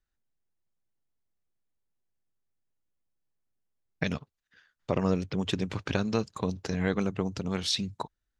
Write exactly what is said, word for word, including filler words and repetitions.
Bueno, para no darte mucho tiempo esperando, continuaré con la pregunta número cinco.